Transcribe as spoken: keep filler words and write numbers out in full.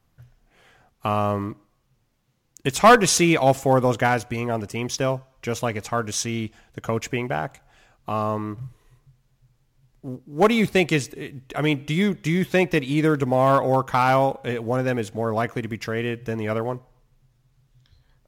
Um, it's hard to see all four of those guys being on the team still, just like it's hard to see the coach being back. Um, what do you think is, I mean, do you, do you think that either DeMar or Kyle, one of them is more likely to be traded than the other one?